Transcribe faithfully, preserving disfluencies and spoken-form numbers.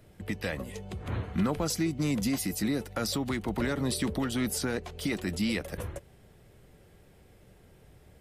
питания. Но последние десять лет особой популярностью пользуется кето-диета.